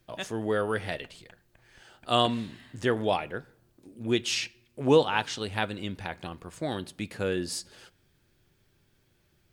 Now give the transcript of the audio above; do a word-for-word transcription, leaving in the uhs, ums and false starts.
for where we're headed here. Um, they're wider, which will actually have an impact on performance because